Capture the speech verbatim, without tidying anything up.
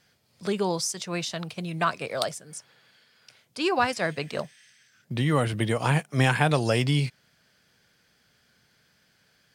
legal situation can you not get your license? D U Is are a big deal. D U Is are a big deal. I, I mean, I had a lady